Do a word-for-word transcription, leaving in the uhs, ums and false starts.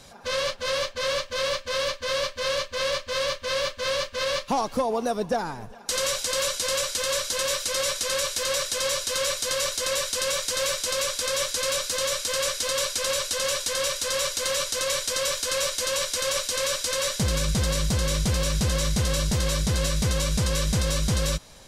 Hardcore will never die.